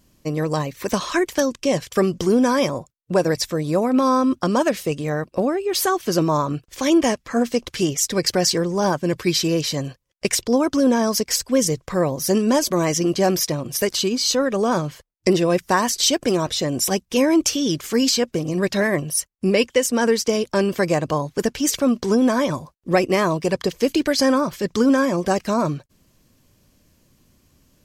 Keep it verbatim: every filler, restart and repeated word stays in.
in your life with a heartfelt gift from Blue Nile. Whether it's for your mom, a mother figure, or yourself as a mom, find that perfect piece to express your love and appreciation. Explore Blue Nile's exquisite pearls and mesmerizing gemstones that she's sure to love. Enjoy fast shipping options like guaranteed free shipping and returns. Make this Mother's Day unforgettable with a piece from Blue Nile. Right now, get up to fifty percent off at Blue Nile dot com.